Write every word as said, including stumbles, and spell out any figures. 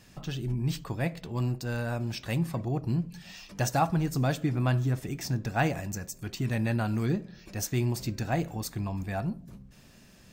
eben nicht korrekt und äh, streng verboten. Das darf man hier zum Beispiel, wenn man hier für x eine drei einsetzt, wird hier der Nenner null. Deswegen muss die drei ausgenommen werden.